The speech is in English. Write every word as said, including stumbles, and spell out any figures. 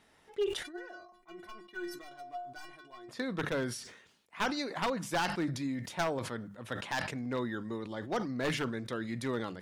Be true. I'm kind of curious about that headline too, because how do you, how exactly do you tell if a if a cat can know your mood? Like, what measurement are you doing on the